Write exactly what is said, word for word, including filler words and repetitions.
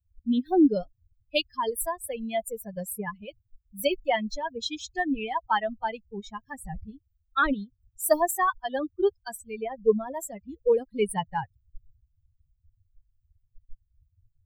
निहंग हे खालसा सैन्याचे सदस्य आहेत, जे त्यांच्या विशिष्ट निळ्या पारंपरिक पोशाखासाठी आणि सहसा अलंकृत असलेल्या दुमालासाठी ओळखले जातात.